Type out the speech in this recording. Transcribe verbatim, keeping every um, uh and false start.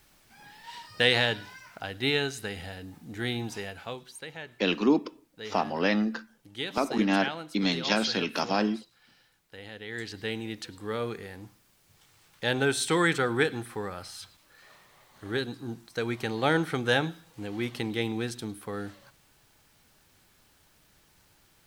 El grup, famolenc, va cuinar i menjar-se el cavall. They had areas that they needed to grow in. And those stories are written for us, written that we can learn from them and that we can gain wisdom for